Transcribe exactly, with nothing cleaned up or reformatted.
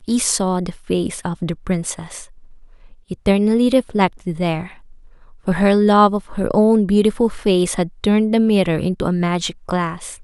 he saw the face of the princess, eternally reflected there, for her love of her own beautiful face had turned the mirror into a magic glass.